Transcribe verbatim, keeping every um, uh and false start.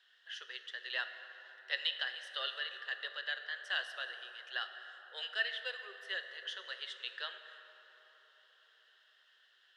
शुभेच्छा दिल्या. त्यांनी काही स्टॉलवरील खाद्यपदार्थांचा आस्वादही घेतला. ओंकारेश्वर ग्रुपचे अध्यक्ष महेश निकम